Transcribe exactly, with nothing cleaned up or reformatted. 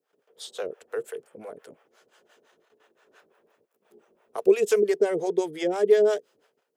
Certo, perfeito, vamos lá então. A Polícia Militar Rodoviária